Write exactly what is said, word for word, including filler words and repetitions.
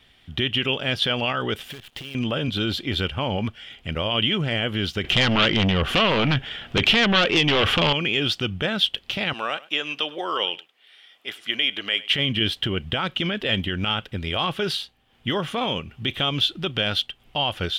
Digital S L R with fifteen lenses is at home, and all you have is the camera in your phone. The camera in your phone is the best camera in the world. If you need to make changes to a document and you're not in the office, your phone becomes the best office